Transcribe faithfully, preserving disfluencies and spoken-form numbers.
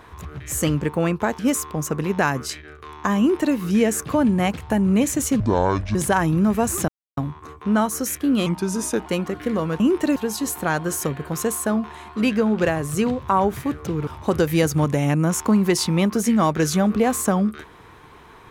Sempre com empatia e responsabilidade. A Entrevias conecta necessidades à inovação. Nossos quinhentos e setenta quilômetros de estradas sob concessão ligam o Brasil ao futuro. Rodovias modernas com investimentos em obras de ampliação,